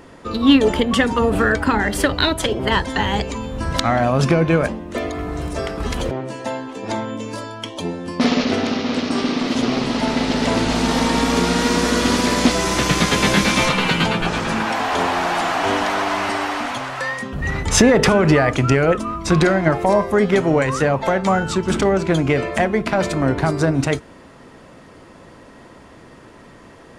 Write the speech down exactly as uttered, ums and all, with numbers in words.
You can jump over a car, so I'll take that bet. Alright, let's go do it. See, I told you I could do it. So during our fall free giveaway sale, Fred Martin Superstore is going to give every customer who comes in and takes